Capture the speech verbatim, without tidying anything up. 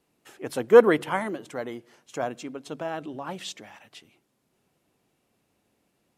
It's a good retirement strategy, strategy, but it's a bad life strategy.